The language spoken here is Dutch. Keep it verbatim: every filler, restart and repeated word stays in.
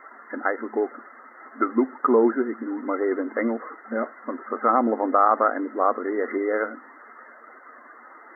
En eigenlijk ook de loop closen, ik noem het maar even in het Engels. Ja. Van het verzamelen van data en het laten reageren.